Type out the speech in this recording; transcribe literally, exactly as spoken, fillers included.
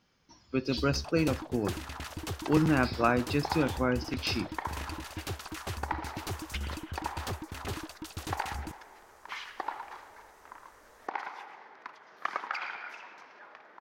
with a breastplate of gold. Wouldn't apply just to acquire six sheep.